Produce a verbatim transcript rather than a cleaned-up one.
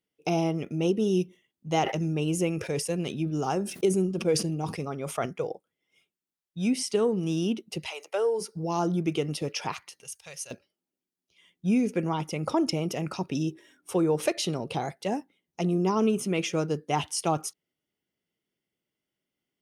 And maybe that amazing person that you love isn't the person knocking on your front door. You still need to pay the bills while you begin to attract this person. You've been writing content and copy for your fictional character, and you now need to make sure that that starts